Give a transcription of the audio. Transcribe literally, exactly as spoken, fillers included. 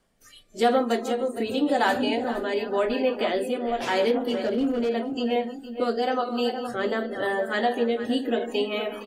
जब हम बच्चे को फीडिंग कराते हैं तो हमारी बॉडी में कैल्शियम और आयरन की कमी होने लगती है। तो अगर हम अपनी खाना खाना पीना ठीक रखते हैं,